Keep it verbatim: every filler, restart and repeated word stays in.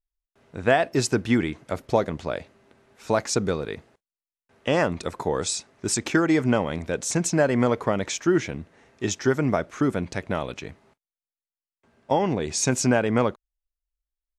That is the beauty of plug and play. Flexibility. And, of course, the security of knowing that Cincinnati Milacron extrusion is driven by proven technology. Only Cincinnati Milacron